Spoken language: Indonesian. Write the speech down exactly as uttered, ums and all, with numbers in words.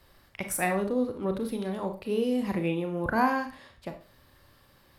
X L itu menurutku sinyalnya oke, harganya murah, cat